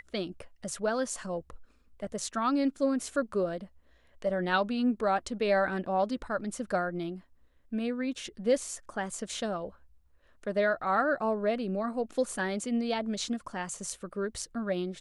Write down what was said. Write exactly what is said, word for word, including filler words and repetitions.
think, as well as hope, that the strong influence for good that are now being brought to bear on all departments of gardening may reach this class of show, for there are already more hopeful signs in the admission of classes for groups arranged